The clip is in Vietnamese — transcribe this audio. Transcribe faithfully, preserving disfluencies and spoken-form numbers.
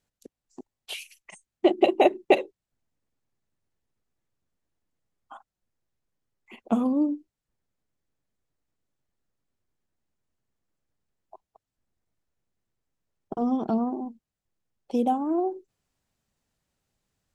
Ừ. Ừ. Ừ. Thì đó.